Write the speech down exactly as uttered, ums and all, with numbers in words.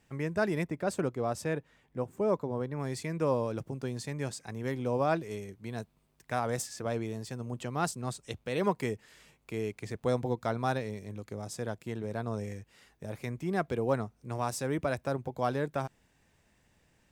ambiental, y en este caso lo que va a hacer los fuegos, como venimos diciendo, los puntos de incendios a nivel global, eh, viene a, cada vez se va evidenciando mucho más. Nos, esperemos que, que, que se pueda un poco calmar en, en lo que va a ser aquí el verano de, de Argentina, pero bueno, nos va a servir para estar un poco alertas.